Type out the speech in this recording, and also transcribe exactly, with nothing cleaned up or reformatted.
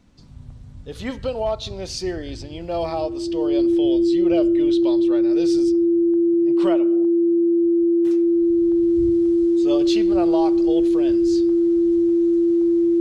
If you've been watching this series and you know how the story unfolds, you would have goosebumps right now. This is incredible. So, achievement unlocked, old friends.